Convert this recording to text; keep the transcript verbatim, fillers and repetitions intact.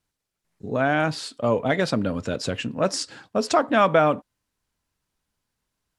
Last, oh, I guess I'm done with that section. Let's let's talk now about